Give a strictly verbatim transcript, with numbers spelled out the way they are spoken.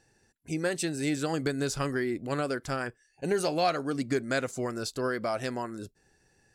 he mentions he's only been this hungry one other time. And there's a lot of really good metaphor in this story about him on his